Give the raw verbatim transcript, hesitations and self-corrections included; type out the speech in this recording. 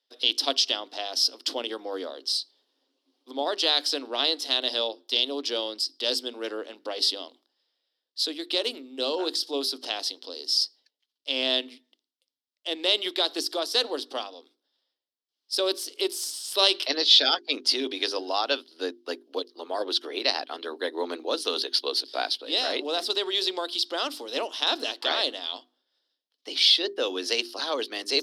a touchdown pass of twenty or more yards. Lamar Jackson, Ryan Tannehill, Daniel Jones, Desmond Ridder, and Bryce Young. So you're getting no explosive passing plays. And and then you've got this Gus Edwards problem. So it's it's like... And it's shocking, too, because a lot of the like what Lamar was great at under Greg Roman was those explosive pass plays, yeah, right? Well, that's what they were using Marquise Brown for. They don't have that guy right now. They should, though, with Zay Flowers, man. Zay